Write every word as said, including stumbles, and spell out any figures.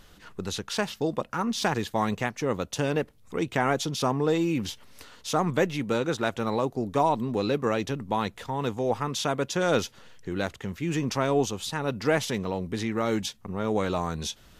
with the successful but unsatisfying capture of a turnip, three carrots and some leaves. Some veggie burgers left in a local garden were liberated by carnivore hunt saboteurs, who left confusing trails of salad dressing along busy roads and railway lines.